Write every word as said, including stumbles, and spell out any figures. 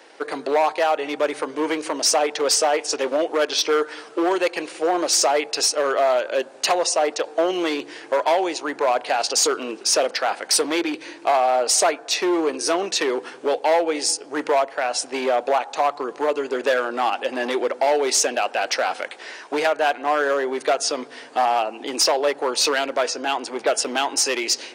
can block out anybody from moving from a site to a site, so they won't register, or they can form a site to, or uh, tell a site to only or always rebroadcast a certain set of traffic. So maybe uh, site two in zone two will always rebroadcast the uh, Black Talk group, whether they're there or not, and then it would always send out that traffic. We have that in our area. We've got some, um, in Salt Lake, we're surrounded by some mountains. We've got some mountain cities.